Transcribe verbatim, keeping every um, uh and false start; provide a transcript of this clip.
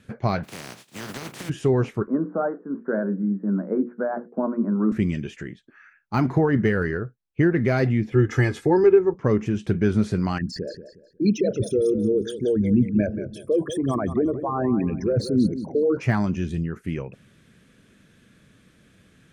Podcast, your go-to source for insights and strategies in the H V A C, plumbing, and roofing industries. I'm Corey Barrier, here to guide you through transformative approaches to business and mindset. Each episode will explore unique methods, focusing on identifying and addressing the core challenges in your field.